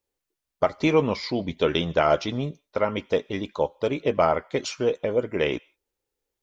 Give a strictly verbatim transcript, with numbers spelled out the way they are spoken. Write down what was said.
Partirono subito le indagini tramite elicotteri e barche sulle Evergladi.